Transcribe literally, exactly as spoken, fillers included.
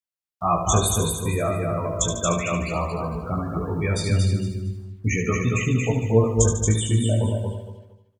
A přesto vyjádřila před dalším závodem Kanadu objasnit, že dotyčný odpor předpisuje od